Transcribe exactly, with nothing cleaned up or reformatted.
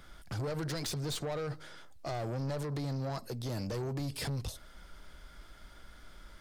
Whoever drinks of this water uh, will never be in want again. They will be completely